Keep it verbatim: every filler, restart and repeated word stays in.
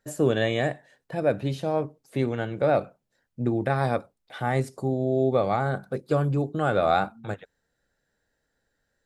ศูนย์อะไรเงี้ยถ้าแบบพี่ชอบฟิลนั้นก็แบบดูได้ครับไฮสคูลแบบว่าเอ้ยย้อนยุคหน่อยแบบว่าหมายถึง